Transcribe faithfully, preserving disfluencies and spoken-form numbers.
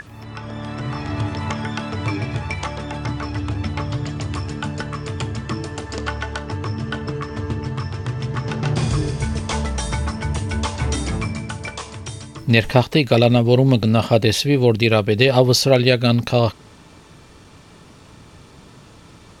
Ներքախտի գալանավորումը կնախադեсվի, որ դիրապետի ավստրալիական քաղաք